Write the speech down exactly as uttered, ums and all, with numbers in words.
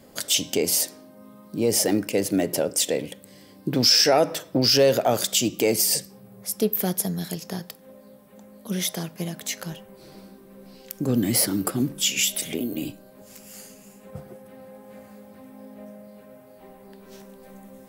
Աղջիկ ես, ես եմ քեզ մեծացրել, դու շատ ուժեղ աղջիկ ես։ Ստիպված եմ եղել տատ, ուրիշ տարբերակ չկար։ Գոնես անգամ ճիշտ լինի։